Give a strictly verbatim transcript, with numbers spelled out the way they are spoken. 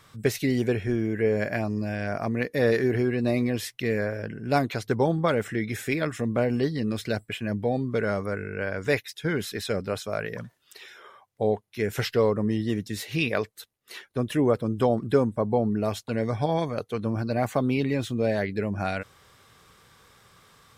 beskriver hur en, äh, hur en engelsk äh, Lancasterbombare flyger fel från Berlin och släpper sina bomber över äh, växthus i södra Sverige. Och äh, förstör dem ju givetvis helt. De tror att de dom, dumpar bomblasten över havet, och de, den här familjen som då ägde de här